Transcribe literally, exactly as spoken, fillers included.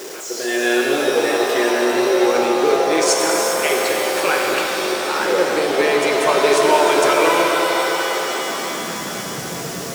The banana, the banana cannon, wasn't good this time. Agent Clank. I have been waiting for this moment alone.